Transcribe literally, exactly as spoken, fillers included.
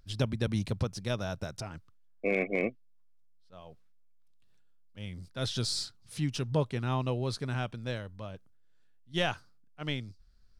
which W W E could put together at that time. Mm-hmm. So, I mean, that's just future booking. I don't know what's going to happen there, but yeah, I mean,